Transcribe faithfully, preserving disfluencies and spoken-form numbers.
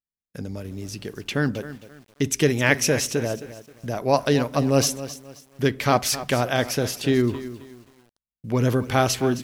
and the money needs to get returned. But it's getting access to that, that wall, you know, unless the cops got access to whatever passwords,